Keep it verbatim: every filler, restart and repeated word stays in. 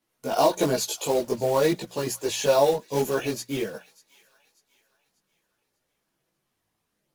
The alchemist told the boy to place the shell over his ear.